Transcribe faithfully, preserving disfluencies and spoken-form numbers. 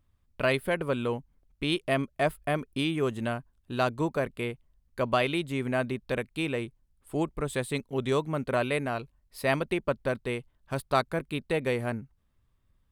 ਟ੍ਰਾਈਫ਼ੈੱਡ ਵੱਲੋਂ P M F M E ਯੋਜਨਾ ਲਾਗੂ ਕਰਕੇ ਕਬਾਇਲੀ ਜੀਵਨਾਂ ਦੀ ਤਰੱਕੀ ਲਈ ਫੂਡ ਪ੍ਰੋਸੈਸਿੰਗ ਉਦਯੋਗ ਮੰਤਰਾਲੇ ਨਾਲ ਸਹਿਮਤੀ ਪੱਤਰ ਤੇ ਹਸਤਾਖਰ ਕੀਤੇ ਗਏ ਹਨ।